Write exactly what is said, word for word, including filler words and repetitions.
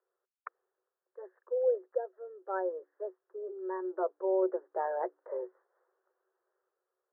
The school is governed by a fifteen member board of directors.